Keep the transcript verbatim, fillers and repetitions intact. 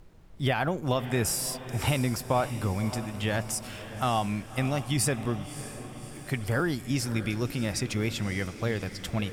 Yeah, I don't love this landing spot going to the Jets. Um, and like you said, we could very easily be looking at a situation where you have a player that's twenty